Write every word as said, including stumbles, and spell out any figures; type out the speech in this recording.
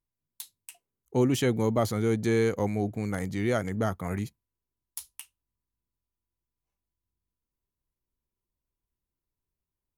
Olúṣẹ́gun Ọbásanjọ́ jẹ́ ọmọ ogun Nàìjíríà nígbà kan rí.